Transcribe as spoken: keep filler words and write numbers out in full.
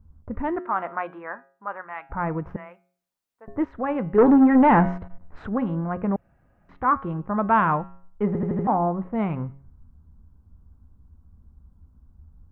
Depend upon it, my dear, Mother Magpie would say, that this way of building your nest, swinging like an stocking from a bough, is all the thing.